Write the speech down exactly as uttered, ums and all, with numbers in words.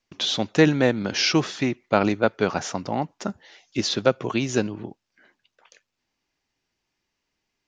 sont elles-mêmes chauffées par les vapeurs ascendantes et se vaporisent à nouveau.